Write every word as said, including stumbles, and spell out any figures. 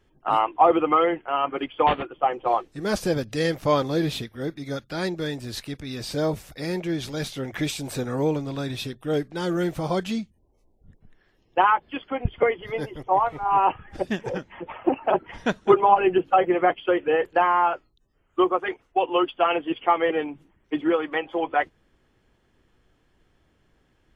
um, over the moon, um, but excited at the same time. You must have a damn fine leadership group. You got Dane Beans as skipper, yourself, Andrews, Lester and Christensen are all in the leadership group. No room for Hodgie? Nah, just couldn't squeeze him in this time. Uh, wouldn't mind him just taking a back seat there. Nah, look, I think what Luke's done is he's come in and he's really mentored that